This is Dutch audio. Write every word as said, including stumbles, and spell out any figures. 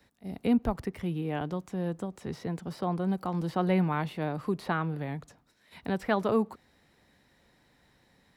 uh, impact te creëren. Dat, uh, dat is interessant en dat kan dus alleen maar als je goed samenwerkt. En dat geldt ook